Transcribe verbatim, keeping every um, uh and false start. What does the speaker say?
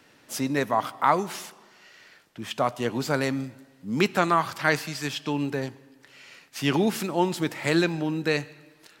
Sinne, wach auf, du Stadt Jerusalem, Mitternacht heißt diese Stunde. Sie rufen uns mit hellem Munde,